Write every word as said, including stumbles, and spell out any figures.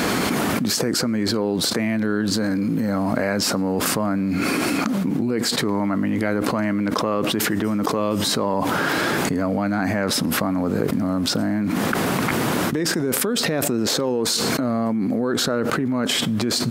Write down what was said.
just take some of these old standards and, you know, add some little fun licks to them. I mean, you got to play them in the clubs if you're doing the clubs, so, you know, why not have some fun with it, you know what I'm saying? Basically, the first half of the solo um, works out of pretty much just